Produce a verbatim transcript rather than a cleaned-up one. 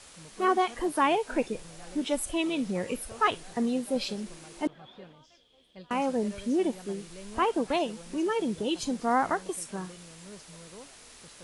Now that Keziah Cricket, who just came in here, is quite a musician, and violin beautifully. By the way, we might engage him for our orchestra.